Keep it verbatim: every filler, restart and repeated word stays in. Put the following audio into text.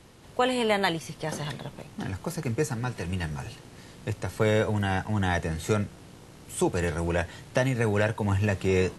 ¿Cuál es el análisis que haces al respecto? Bueno, las cosas que empiezan mal terminan mal. Esta fue una, una detención súper irregular, tan irregular como es la que